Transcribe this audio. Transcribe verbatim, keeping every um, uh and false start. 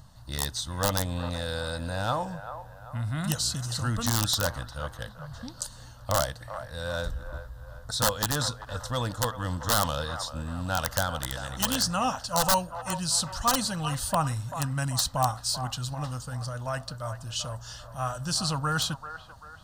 It's running uh, now? Mm-hmm. Yes, it is through open. June second. Okay. Mm-hmm. All right. Uh, so it is a thrilling courtroom drama. It's not a comedy in any way. It is not, although it is surprisingly funny in many spots, which is one of the things I liked about this show. Uh, this is a rare situation.